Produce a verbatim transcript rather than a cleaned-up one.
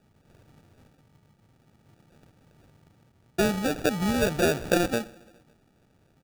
Is this the view of the